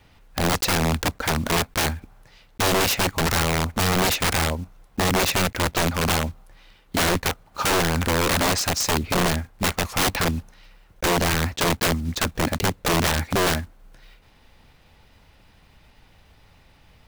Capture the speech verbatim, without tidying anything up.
อนิจจังทุกขังอนัตตานี่ไม่ใช่ของเรานี่ไม่ใช่เรานี่ไม่ใช่ตัวตนของเราย้อนกลับเข้ามารู้อริยสัจสี่ขึ้นมานี่ก็ค่อยทำปัญญาจนเต็มจนเป็นอธิปัญญาขึ้นมา